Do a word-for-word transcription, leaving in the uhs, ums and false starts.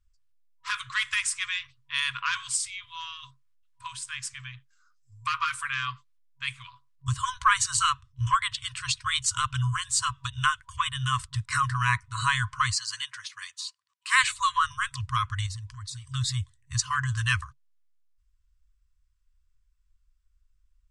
Have a great Thanksgiving, and I will see you all post-Thanksgiving. Bye-bye for now. Thank you all. With home prices up, mortgage interest rates up, and rents up, but not quite enough to counteract the higher prices and interest rates, cash flow on rental properties in Port Saint Lucie is harder than ever.